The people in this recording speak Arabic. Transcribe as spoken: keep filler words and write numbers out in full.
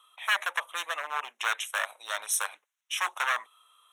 هيك تقريبا أمور الدجاج يعني سهل. شو كمان؟